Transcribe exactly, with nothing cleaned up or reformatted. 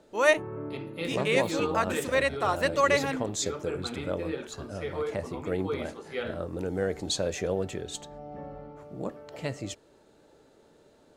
ਓਏ, ਕੀ ਇਹ ਫੁੱਲ ਅੱਜ ਸਵੇਰੇ ਤਾਜ਼ੇ ਤੋੜੇ ਹਨ? It's a concept that was developed uh, by Kathy Greenblatt, um, an American sociologist. What Kathy's